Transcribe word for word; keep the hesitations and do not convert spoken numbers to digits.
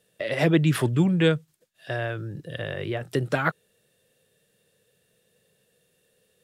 hebben die voldoende um, uh, ja, tentakels